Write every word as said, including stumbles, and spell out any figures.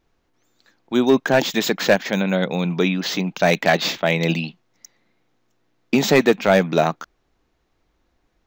We will catch this exception on our own by using try catch finally. Inside the try block,